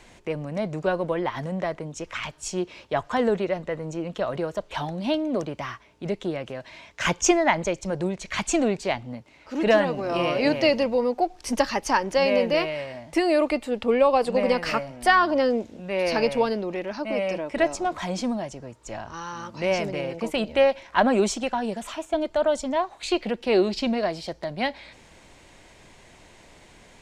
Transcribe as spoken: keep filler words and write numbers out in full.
때문에 누구하고 뭘 나눈다든지 같이 역할놀이를 한다든지 이렇게 어려워서 병행놀이다 이렇게 이야기해요. 같이는 앉아있지만 놀지 같이 놀지 않는. 그렇더라고요. 그런, 예, 이때 예. 애들 보면 꼭 진짜 같이 앉아있는데 네네. 등 이렇게 돌려가지고 네네. 그냥 각자 그냥 네. 자기 좋아하는 놀이를 하고 네. 있더라고요. 그렇지만 관심을 가지고 있죠. 아, 관심이 있는 그래서 거군요. 이때 아마 요 시기가 아, 얘가 사회성에 떨어지나 혹시 그렇게 의심을 가지셨다면